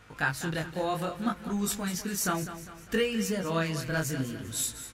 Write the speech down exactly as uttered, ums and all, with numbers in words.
Colocar sobre a cova uma cruz com a inscrição Três Heróis Brasileiros.